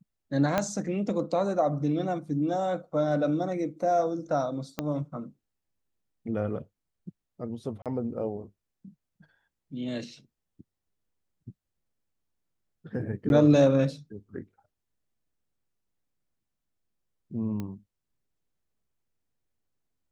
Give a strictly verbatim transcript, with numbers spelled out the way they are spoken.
انا حاسك ان انت كنت حاطط عبد المنعم في دماغك، فلما انا جبتها قلت على مصطفى محمد. لا لا، عبد مصطفى محمد الأول. ماشي. كده واحد. يلا يا باشا. امم